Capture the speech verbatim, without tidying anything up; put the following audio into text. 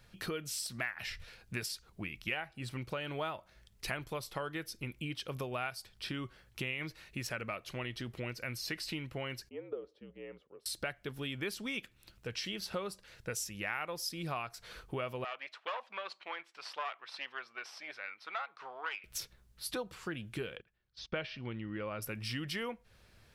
could smash this week. Yeah, he's been playing well. ten plus targets in each of the last two games. He's had about twenty-two points and sixteen points in those two games, respectively. This week, the Chiefs host the Seattle Seahawks, who have allowed the twelfth most points to slot receivers this season. So not great, still pretty good, especially when you realize that Juju